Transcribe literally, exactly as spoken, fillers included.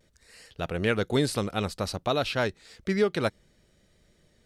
La premier de Queensland, Anastasia Palaszczuk, pidió que la